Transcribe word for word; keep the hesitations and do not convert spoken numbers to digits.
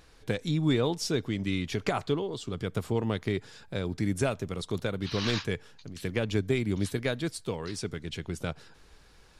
eWills, quindi cercatelo sulla piattaforma che eh, utilizzate per ascoltare abitualmente mister Gadget Daily o mister Gadget Stories, perché c'è questa